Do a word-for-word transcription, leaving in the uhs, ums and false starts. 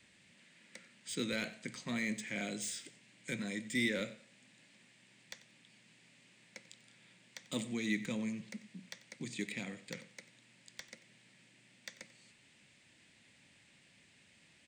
so that the client has an idea of where you're going with your character.